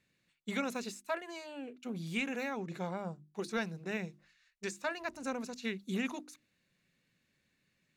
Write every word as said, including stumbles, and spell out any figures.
이거는 사실 스탈린을 좀 이해를 해야 우리가 볼 수가 있는데 이제 스탈린 같은 사람은 사실 일국